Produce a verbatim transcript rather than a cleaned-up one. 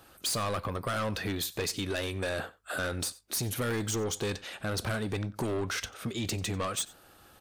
Sarlacc on the ground, who's basically laying there and seems very exhausted and has apparently been gorged from eating too much.